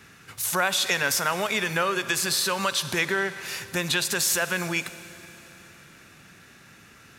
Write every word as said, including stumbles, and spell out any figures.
fresh in us. And I want you to know that this is so much bigger than just a seven-week